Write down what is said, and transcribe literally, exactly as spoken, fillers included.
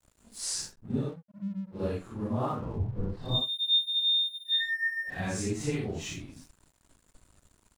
like Romano or Tom as a table sheet.